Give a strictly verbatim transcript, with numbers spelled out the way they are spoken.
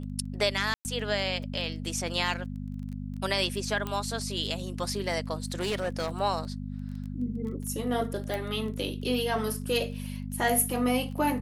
de nada sirve el diseñar un edificio hermoso si es imposible de construir de todos modos. Sí, no, totalmente. Y digamos que, ¿sabes qué me di cuenta?